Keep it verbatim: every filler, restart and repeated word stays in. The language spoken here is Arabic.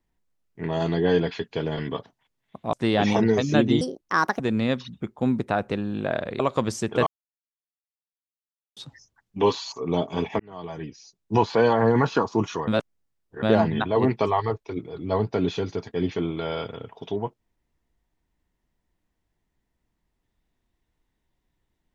ما انا جاي لك في الكلام بقى. أصل يعني الحنة يا الحنة دي سيدي. أعتقد إن هي بتكون بتاعت ال- علاقة بالستات. بص، لا، الحنة على العريس. بص، هي هي ماشية اصول شوية. مثلا من يعني لو ناحية. انت اللي عملت ال- لو انت اللي شلت تكاليف ال- الخطوبة،